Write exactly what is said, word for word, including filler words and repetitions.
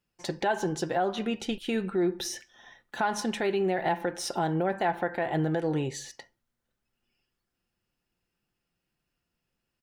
to dozens of L G B T Q groups concentrating their efforts on North Africa and the Middle East.